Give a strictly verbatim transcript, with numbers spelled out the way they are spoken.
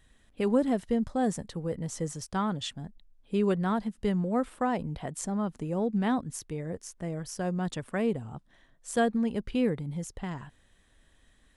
It would have been pleasant to witness his astonishment. He would not have been more frightened had some of the old mountain spirits they are so much afraid of suddenly appeared in his path.